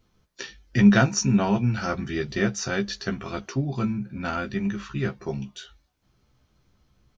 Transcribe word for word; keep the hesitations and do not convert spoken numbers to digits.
Im ganzen Norden haben wir derzeit Temperaturen nahe dem Gefrierpunkt.